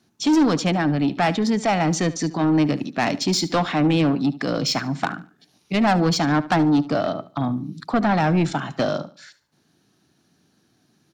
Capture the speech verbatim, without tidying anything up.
其实我前两个礼拜就是在蓝色之光那个礼拜，其实都还没有一个想法。原来我想要办一个嗯扩大疗愈法的